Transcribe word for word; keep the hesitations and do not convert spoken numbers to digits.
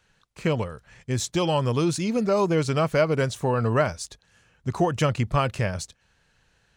killer is still on the loose, even though there's enough evidence for an arrest. The Court Junkie Podcast.